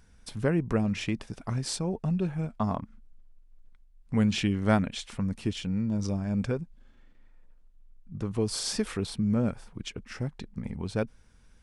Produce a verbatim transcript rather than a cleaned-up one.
It's a very brown sheet that I saw under her arm when she vanished from the kitchen as I entered. The vociferous mirth which attracted me was at